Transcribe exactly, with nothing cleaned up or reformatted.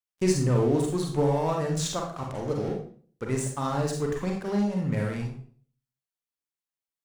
His nose was broad and stuck up a little, but his eyes were twinkling and merry.